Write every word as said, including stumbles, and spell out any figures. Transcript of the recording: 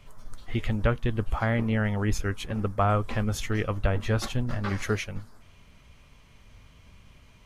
He conducted pioneering research in the biochemistry of digestion and nutrition.